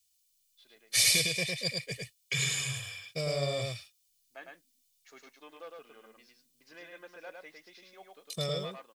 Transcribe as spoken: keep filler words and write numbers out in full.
Sürekli. Ben çocukluğumda hatırlıyorum. Biz, bizim evde mesela PlayStation yoktu. Evet. Pardon.